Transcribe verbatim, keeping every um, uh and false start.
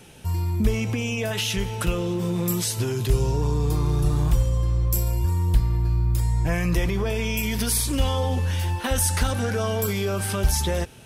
Maybe I should close the door. And anyway, the snow has covered all your footsteps.